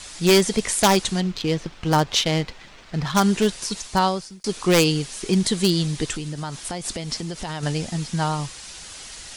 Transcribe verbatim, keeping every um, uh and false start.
years of excitement, years of bloodshed, and hundreds of thousands of graves intervene between the months I spent in the family and now.